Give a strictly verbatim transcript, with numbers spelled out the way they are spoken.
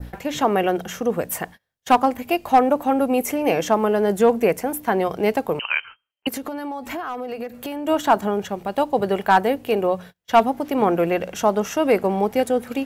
সম্মেলন শুরু হয়েছে। সকাল থেকে খণ্ড খণ্ড মিছিল নিয়ে সম্মেলনে যোগ দিয়েছেন স্থানীয় নেতাকর্মী। কিছুক্ষণের মধ্যে আওয়ামী লীগের কেন্দ্রীয় সাধারণ সম্পাদক ওবেদুল কাদের, কেন্দ্র সভাপতি মণ্ডলীর সদস্য বেগম মতিয়া চৌধুরী,